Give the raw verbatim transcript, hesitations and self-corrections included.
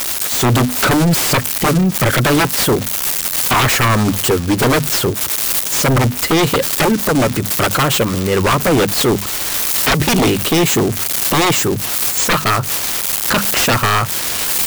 सुदुःखं सत्यं प्रकटयत्सु आशां च विदलत्सु समृद्धेः अल्पमपि प्रकाशं निर्वापयत्सु अभिलेखेषु तेषु सः कक्षः